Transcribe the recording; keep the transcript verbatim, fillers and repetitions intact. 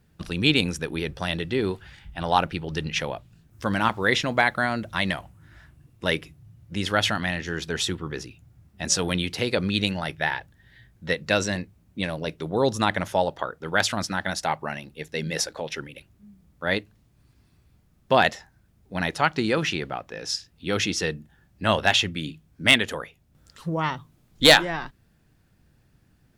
monthly meetings that we had planned to do, and a lot of people didn't show up. From an operational background, I know, like these restaurant managers, they're super busy. And so when you take a meeting like that, that doesn't, you know, like the world's not going to fall apart. The restaurant's not going to stop running if they miss a culture meeting, right? But when I talked to Yoshi about this, Yoshi said, no, that should be mandatory. Wow. Yeah. Yeah.